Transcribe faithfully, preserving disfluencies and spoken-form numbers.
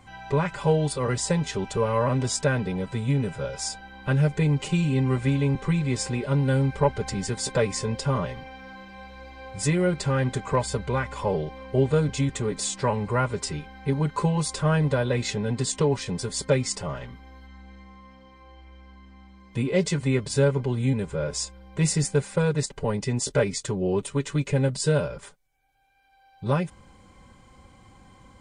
Black holes are essential to our understanding of the universe, and have been key in revealing previously unknown properties of space and time. Zero time to cross a black hole, although due to its strong gravity, it would cause time dilation and distortions of space-time. The edge of the observable universe, this is the furthest point in space towards which we can observe light.